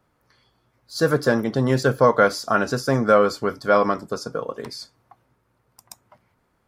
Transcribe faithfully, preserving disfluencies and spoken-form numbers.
Civitan continues to focus on assisting those with developmental disabilities.